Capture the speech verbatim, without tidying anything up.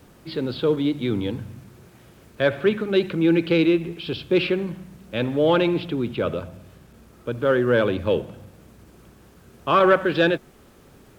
in the Soviet Union have frequently communicated suspicion and warnings to each other, but very rarely hope. Our representatives